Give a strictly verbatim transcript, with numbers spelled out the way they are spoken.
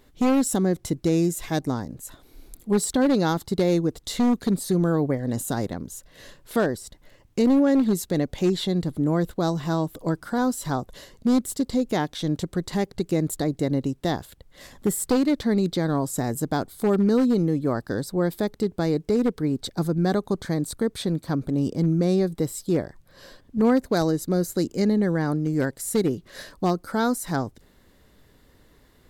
Here are some of today's headlines. We're starting off today with two consumer awareness items. First, anyone who's been a patient of Northwell Health or Crouse Health needs to take action to protect against identity theft. The state attorney general says about four million New Yorkers were affected by a data breach of a medical transcription company in May of this year. Northwell is mostly in and around New York City, while Crouse Health